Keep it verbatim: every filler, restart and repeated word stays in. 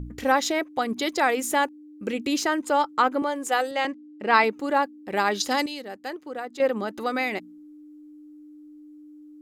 अठराशें पंचेचाळीसांत ब्रिटिशांचो आगमन जाल्ल्यान रायपूराक राजधानी रतनपूराचेर म्हत्व मेळ्ळें.